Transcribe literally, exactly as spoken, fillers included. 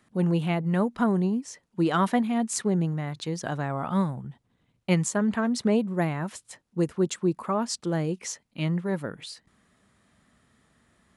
When we had no ponies, we often had swimming matches of our own, and sometimes made rafts with which we crossed lakes and rivers.